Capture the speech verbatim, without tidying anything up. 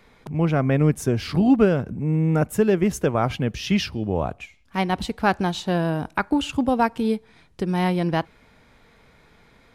Moža menujúce šrúby na celé veste vážne přišrubovať. Hej, napríklad naše akušrubovaky, ty majú jen